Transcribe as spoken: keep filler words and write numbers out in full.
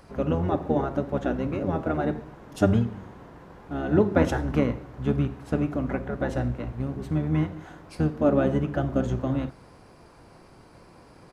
कर लो, हम आपको वहाँ तक पहुँचा देंगे। वहाँ पर हमारे सभी लोग पहचान के हैं, जो भी सभी कॉन्ट्रैक्टर पहचान के हैं, क्योंकि उसमें भी मैं सुपरवाइजरी काम कर चुका हूँ।